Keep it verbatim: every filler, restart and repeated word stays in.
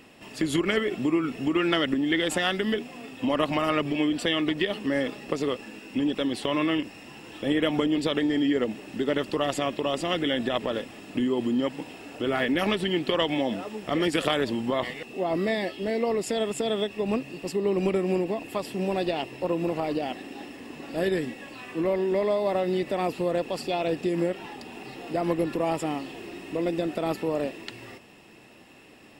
si journée bi budul budul nawet duñu liggéey cinquante mille moo tax ma naan la bu ma sañoon du jeex mais parce que nit ñi tamit sonn nañu dañuy dem ba ñun sax dañ leen di yërëm di ko def trois cent trois cent di leen jàppale du yóbbu ñëpp bilaay neex na suñu torop moom am nañ si xaalis bu baax. waaw mais mais loolu seereer seereer rek ko mën parce que loolu moteur mënu ko fas fu mën a jaar oto mënu faa jaar yaa ngi dégg loolu looloo waral ñuy transporter poste Thiaroye téeméer jàmm gën trois cent loolu lañ doon transporter.